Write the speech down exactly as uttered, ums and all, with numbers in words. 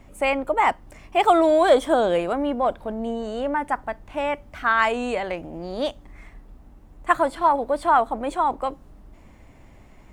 เส้นก็แบบให้เขารู้เฉยๆว่ามีบทคนนี้มาจากประเทศไทยอะไรอย่างนี้ถ้าเขาชอบเขาก็ชอบเขาไม่ชอบก็